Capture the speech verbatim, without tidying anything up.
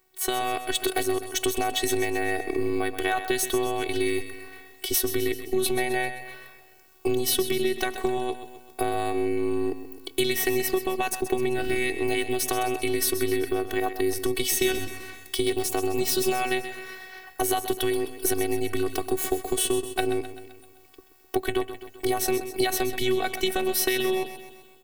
Što, also, što znači za mene moje prijateljstvo ili ki su bili uz mene, nisu bili tako, um, ili se nismo po Vacku pominjali na jednu stran, ili su bili prijatelji iz drugih sil, ki jednostavno nisu znali, a zato to im za mene ni bilo tako v fokusu. Um, Pokud ja sam, ja sam bil aktivan v selu,